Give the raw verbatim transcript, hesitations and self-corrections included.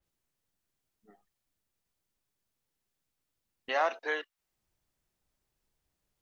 यार फिर